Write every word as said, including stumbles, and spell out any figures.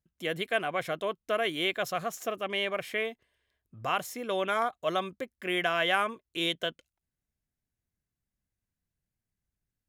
सप्तत्यधिकनवशतोत्तरएकसहस्रतमे वर्षे Barcelona Olympic क्रीडायाम् एतत्